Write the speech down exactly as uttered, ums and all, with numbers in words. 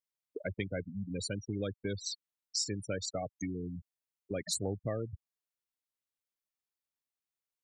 I think I've eaten essentially like this since I stopped doing like slow carb.